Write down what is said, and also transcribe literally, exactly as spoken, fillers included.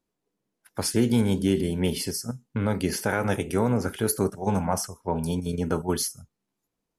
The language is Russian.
В последние недели и месяцы многие страны региона захлестывают волны массовых волнений и недовольства.